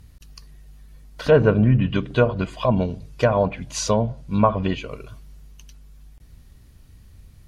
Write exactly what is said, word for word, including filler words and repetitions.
treize avenue du Docteur de Framont, quarante-huit, cent, Marvejols